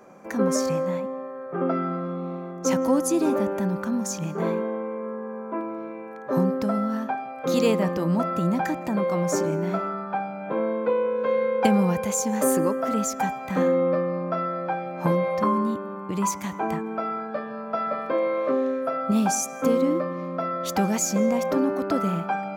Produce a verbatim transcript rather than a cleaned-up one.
かもしれない。社交辞令だったのかもしれない。本当は綺麗だと思っていなかったのかもしれない。でも私はすごく嬉しかった。本当に嬉しかった。ねえ、知ってる？人が死んだ人のことで